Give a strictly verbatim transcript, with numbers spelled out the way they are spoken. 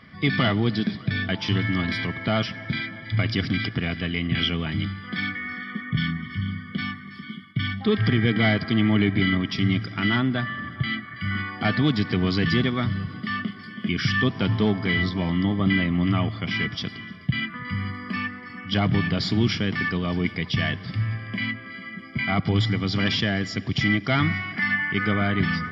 и проводит очередной инструктаж по технике преодоления желаний. Тут прибегает к нему любимый ученик Ананда, отводит его за дерево и что-то долго и взволнованно ему на ухо шепчет. Джа-Будда слушает и головой качает, а после возвращается к ученикам и говорит: